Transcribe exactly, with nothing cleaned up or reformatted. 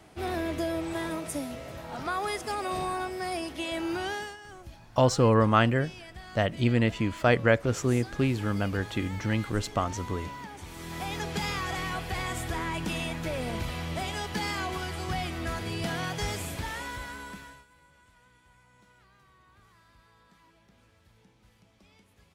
Also a reminder that even if you fight recklessly, please remember to drink responsibly.